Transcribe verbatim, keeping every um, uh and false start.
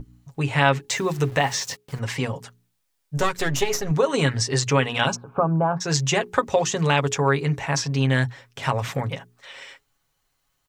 We have two of the best in the field. Doctor Jason Williams is joining us from NASA's Jet Propulsion Laboratory in Pasadena, California.